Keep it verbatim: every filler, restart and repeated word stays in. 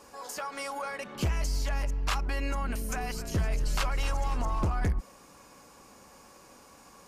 Tell me where the cash at, I've been on the fast track. Shorty want my heart.